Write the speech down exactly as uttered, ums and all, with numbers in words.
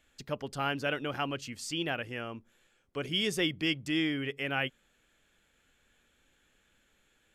a couple times. I don't know how much you've seen out of him, but he is a big dude, and I